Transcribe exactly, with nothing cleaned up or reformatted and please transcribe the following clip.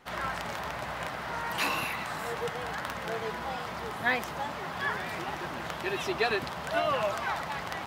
Nice. Get it, see, get it. Oh.